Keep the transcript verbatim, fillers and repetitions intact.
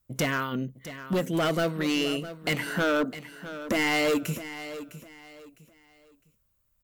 down, down with Lala Ree and her, and her bag, bag